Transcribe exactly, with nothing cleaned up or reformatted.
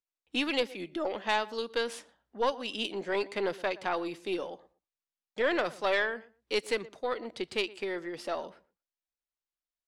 Even if you don't have lupus, what we eat and drink can affect how we feel. During a flare, it's important to take care of yourself.